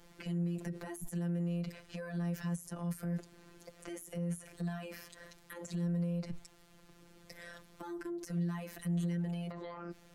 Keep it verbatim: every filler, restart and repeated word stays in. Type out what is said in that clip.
can make the best lemonade your life has to offer. This is Life and Lemonade. Welcome to Life and Lemonade.